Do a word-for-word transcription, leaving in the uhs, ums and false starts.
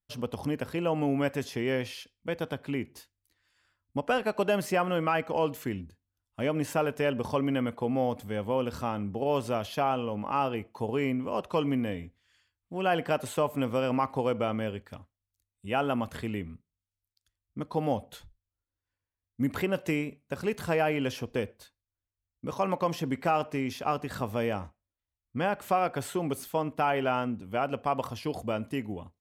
בתוכנית הכי לא מאומתת שיש, בית התקליט. בפרק הקודם סיימנו עם מייק אולדפילד. היום ניסה לטייל בכל מיני מקומות ויבואו לכאן ברוזה, שלום, אריק, קורין ועוד כל מיני. ואולי לקראת הסוף נברר מה קורה באמריקה. יאללה, מתחילים. מקומות. מבחינתי, תכלית חיי היא לשוטט. בכל מקום שביקרתי, השארתי חוויה. מהכפר הקסום בצפון תאילנד ועד לפאב החשוך באנטיגואה.